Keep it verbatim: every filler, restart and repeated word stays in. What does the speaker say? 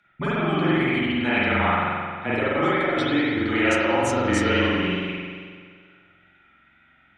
Мы работали как единая команда, хотя порой каждый в итоге оставался при своем мнении.